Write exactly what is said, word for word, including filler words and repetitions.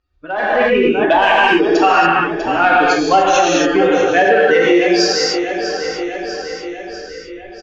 But I take you back to a time when I was much younger, better days.